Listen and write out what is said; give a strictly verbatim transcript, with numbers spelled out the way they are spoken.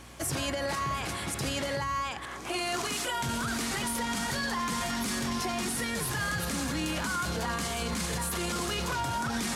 Speed the light, speed the light. Here we go, like satellites, chasing stars, we are blind. Still we grow.